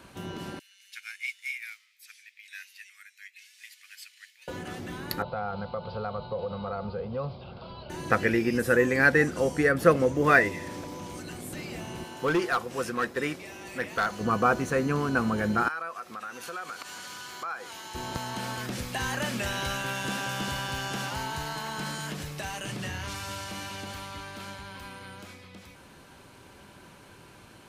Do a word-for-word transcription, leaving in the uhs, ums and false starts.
Tsaka eight A M sa Pilipinas, January thirty. Please pakisupport po. At uh, nagpapasalamat po ako ng marami sa inyo. Takiligin na sarili natin. O P M Song, mabuhay! Muli, ako po si Mark Treat. Bumabati sa inyo ng magandang araw at maraming salamat. Bye! Tara na!